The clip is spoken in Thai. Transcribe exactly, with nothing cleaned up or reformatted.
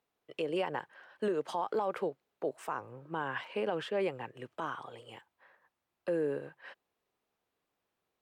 เอเลี่ยนอะหรือเพราะเราถูกปลูกฝังมาให้เราเชื่ออย่างนั้นหรือเปล่าอะไรเงี้ยเออ